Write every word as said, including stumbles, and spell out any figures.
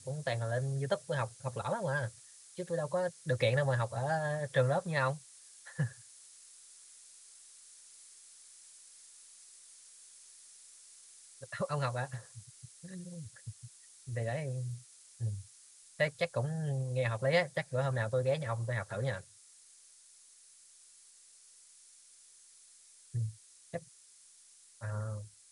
cũng toàn là lên YouTube tôi học học lỏm mà, chứ tôi đâu có điều kiện đâu mà học ở trường lớp như ông. Ông học à? Thì đấy. Ừ. Chắc, chắc cũng nghe hợp lý á, chắc bữa hôm nào tôi ghé nhà ông tôi học thử nha. Ừ. Chắc, à,